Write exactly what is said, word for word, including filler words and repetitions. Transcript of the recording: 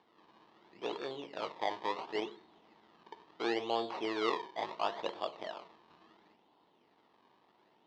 Building of Temple Street, Fremont Guru and Orchid Hotel.